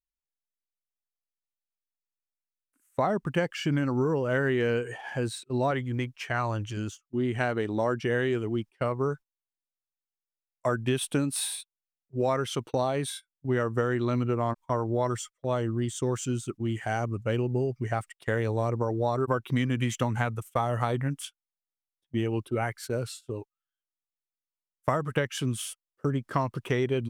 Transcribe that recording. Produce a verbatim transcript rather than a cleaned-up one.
Fire protection in a rural area has a lot of unique challenges. We have a large area that we cover. Our distance, water supplies, we are very limited on our water supply resources that we have available. We have to carry a lot of our water. Our communities don't have the fire hydrants to be able to access. So fire protection's pretty complicated.